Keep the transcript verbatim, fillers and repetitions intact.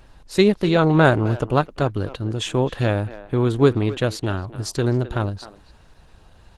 See if the young man with the black doublet and the short hair, who was with me just now, is still in the palace.